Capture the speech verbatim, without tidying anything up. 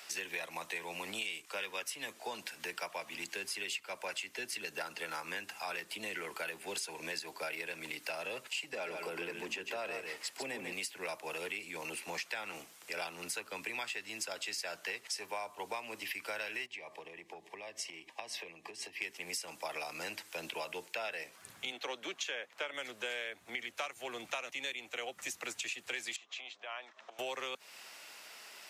Rezervei Armatei României, care va ține cont de capabilitățile și capacitățile de antrenament ale tinerilor care vor să urmeze o carieră militară și de alocările bugetare, spune ministrul apărării Ionuț Moșteanu. El anunță că în prima ședință a C S A T se va aproba modificarea legii apărării populației, astfel încât să fie trimisă în Parlament pentru adoptare. Introduce termenul de militar voluntar. Tineri între optsprezece și treizeci și cinci de ani vor